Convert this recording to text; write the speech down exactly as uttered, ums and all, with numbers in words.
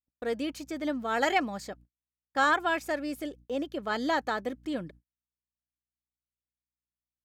പ്രതീക്ഷിച്ചതിലും വളരെ മോശം. കാർ വാഷ് സർവീസിൽ എനിക്ക് വല്ലാത്ത അതൃപ്തിയുണ്ട്.